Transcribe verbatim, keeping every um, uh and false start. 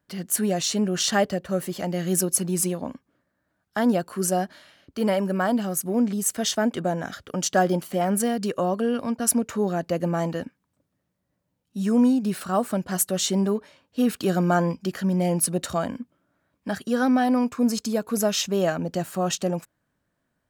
Tetsuya Shindo scheitert häufig an der Resozialisierung. Ein Yakuza, den er im Gemeindehaus wohnen ließ, verschwand über Nacht und stahl den Fernseher, die Orgel und das Motorrad der Gemeinde. Yumi, die Frau von Pastor Shindo, hilft ihrem Mann, die Kriminellen zu betreuen. Nach ihrer Meinung tun sich die Yakuza schwer mit der Vorstellung,